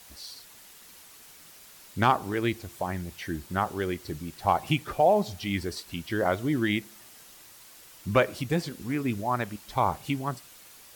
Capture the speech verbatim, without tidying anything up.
Not really to find the truth, not really to be taught. He calls Jesus teacher, as we read, but he doesn't really want to be taught. He wants